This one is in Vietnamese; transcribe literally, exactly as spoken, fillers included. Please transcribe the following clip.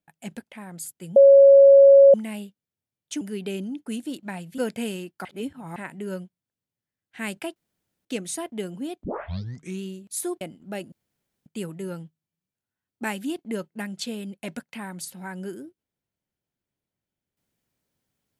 Epoch Times tiếng hôm nay, chúng gửi đến quý vị bài viết cơ thể có thể hóa hạ đường. Hai cách kiểm soát đường huyết y giúp nhận bệnh tiểu đường. Bài viết được đăng trên Epoch Times Hoa ngữ.